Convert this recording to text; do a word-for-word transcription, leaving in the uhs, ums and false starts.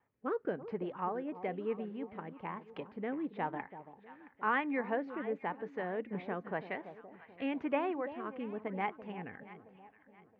Welcome to the Ollie at W V U podcast, Get to Know Each Other. I'm your host for this episode, Michelle Clusius, and today we're talking with Annette Tanner.